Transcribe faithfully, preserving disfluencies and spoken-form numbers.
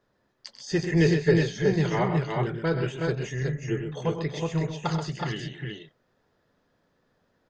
C'est une espèce vulnérable qui n'a pas de statut de protection particulier.